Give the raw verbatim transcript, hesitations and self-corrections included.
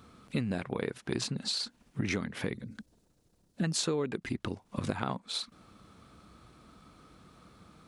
"In that way of business," rejoined Fagin. "And so are the people of the house."